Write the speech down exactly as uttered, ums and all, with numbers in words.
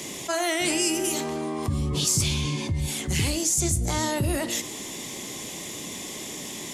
He said, hey sister.